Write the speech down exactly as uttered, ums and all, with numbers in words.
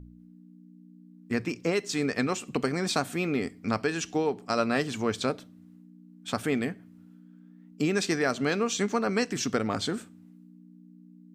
Γιατί έτσι είναι, ενώ το παιχνίδι σε αφήνει να παίζεις co-op αλλά να έχεις voice chat, σε αφήνει, είναι σχεδιασμένο σύμφωνα με τη Supermassive